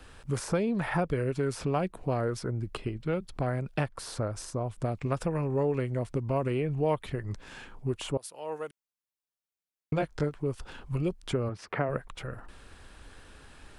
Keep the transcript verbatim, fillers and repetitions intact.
The same habit is likewise indicated by an excess of that lateral rolling of the body in walking, which was already connected with voluptuous character.